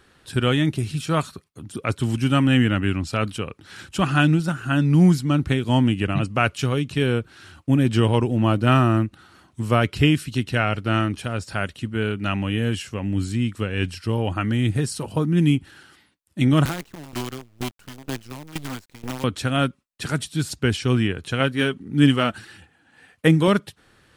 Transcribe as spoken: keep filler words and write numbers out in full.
ترایان که هیچ وقت از تو وجودم نمیرن بیرون سجاد، چون هنوز هنوز من پیغام میگیرم از بچه هایی که اون اجراها رو اومدن و کیفی که کردن، چه از ترکیب نمایش و موزیک و اجرا و همه حس و حال. میدونی انگار هر کی اون دوره بود تو اون اجرا میدونست که اینا چقدر چقدر چیز اسپشیالیه، چقدر میدونی، و انگار